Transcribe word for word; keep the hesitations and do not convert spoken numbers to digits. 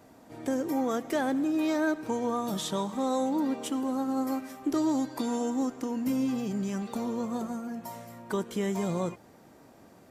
tớ ua cả nia bùa sầu hấu chua đu cú tu mi niang cua có thiê giọt